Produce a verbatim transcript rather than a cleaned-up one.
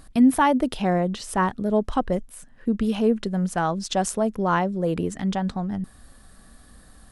Inside the carriage sat little puppets who behaved themselves just like live ladies and gentlemen.